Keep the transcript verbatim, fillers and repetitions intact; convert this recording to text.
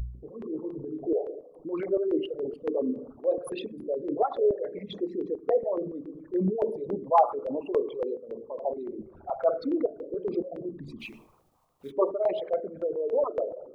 вы выходите далеко. Мы уже говорили, что, что там бывает сосчитывается один-два человека, физическая сила человек пять может быть, эмоции, ну двадцать, там, ну сорок человек по, по времени. А картинка, это уже могут быть тысячи. То есть просто раньше картинка была дорого,